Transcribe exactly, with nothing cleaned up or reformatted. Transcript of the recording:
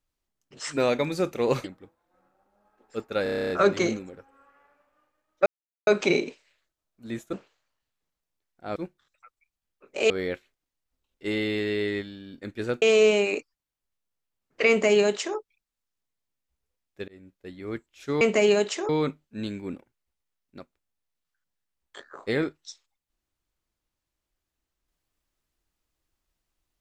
No, hagamos otro ejemplo. Otra vez, elige un Ok, número. ok. ¿Listo? A tú. A Eh, ver. El... Empieza tú. eh, treinta y ocho, treinta y ocho. treinta y ocho, Ninguno. No. El